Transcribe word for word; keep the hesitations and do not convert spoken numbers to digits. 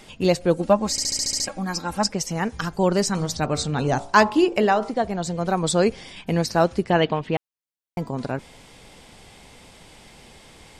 y les preocupa pues unas gafas que sean acordes a nuestra personalidad. Aquí, en la óptica que nos encontramos hoy, en nuestra óptica de confianza, encontrar